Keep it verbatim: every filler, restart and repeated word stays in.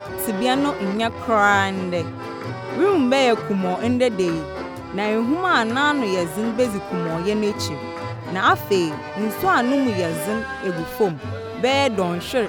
tibia no nya krande room be kumo ende dey na ehuma anano yezin bezi kumo ye nechi na afe nso anum yezin egufom be don shir